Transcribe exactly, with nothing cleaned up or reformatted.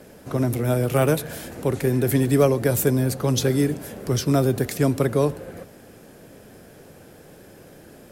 Con enfermedades raras, porque en definitiva lo que hacen es conseguir pues una detección precoz